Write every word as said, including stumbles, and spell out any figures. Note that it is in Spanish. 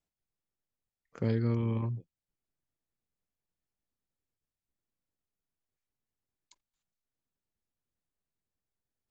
Fue algo,